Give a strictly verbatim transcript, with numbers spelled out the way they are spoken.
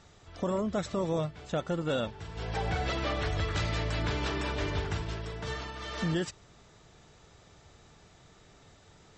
qurolni tashlashga chaqirdi.